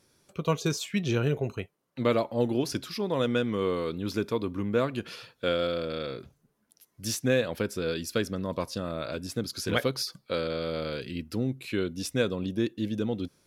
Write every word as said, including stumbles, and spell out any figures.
Potentiel suite, j'ai rien compris. Bah alors, en gros, c'est toujours dans la même euh, newsletter de Bloomberg. Euh, Disney, en fait, euh, X-Files maintenant appartient à, à Disney parce que c'est ouais. la Fox. Euh, et donc, euh, Disney a dans l'idée, évidemment, de